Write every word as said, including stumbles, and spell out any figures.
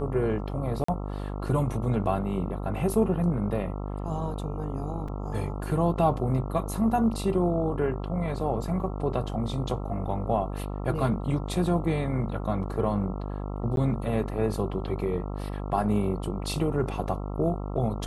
를 통해서 그런 부분을 많이 약간 해소를 했는데, 아, 정말요? 네, 아, 그러다 보니까 상담 치료를 통해서 생각보다 정신적 건강과 네. 약간 육체적인 약간 그런 부분에 대해서도 되게 많이 좀 치료를 받았고, 어,